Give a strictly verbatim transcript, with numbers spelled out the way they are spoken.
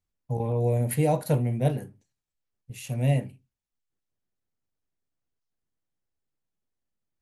هو هو في اكتر من بلد. الشمال.